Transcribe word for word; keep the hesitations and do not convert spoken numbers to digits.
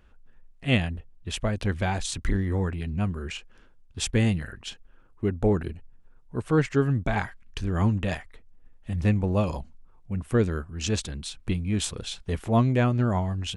And, despite their vast superiority in numbers, the Spaniards, who had boarded, were first driven back to their own deck, and then below, when further resistance being useless, they flung down their arms